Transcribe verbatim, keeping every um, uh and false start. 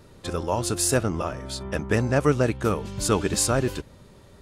to the loss of seven lives, and Ben never let it go, so he decided to